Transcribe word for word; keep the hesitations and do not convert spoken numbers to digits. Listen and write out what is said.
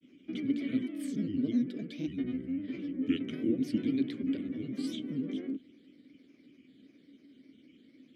mit Herzen, Mund und Händen. Wir glauben, sie ginge tot aus.